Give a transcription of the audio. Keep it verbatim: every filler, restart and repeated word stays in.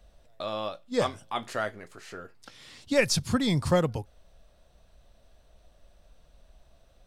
Uh, yeah. I'm, I'm tracking it for sure. Yeah, it's a pretty incredible